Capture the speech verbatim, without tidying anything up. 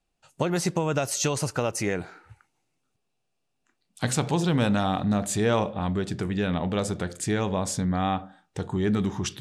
Poďme si povedať, z čoho sa skladá cieľ. Ak sa pozrieme na, na cieľ a budete to vidieť na obraze, tak cieľ vlastne má takú jednoduchú